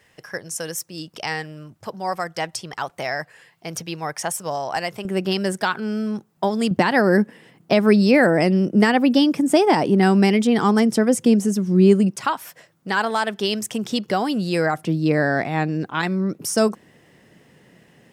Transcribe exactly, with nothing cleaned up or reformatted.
the curtain, so to speak, and put more of our dev team out there and to be more accessible. And I think the game has gotten only better every year. And not every game can say that. You know, managing online service games is really tough. Not a lot of games can keep going year after year. And I'm so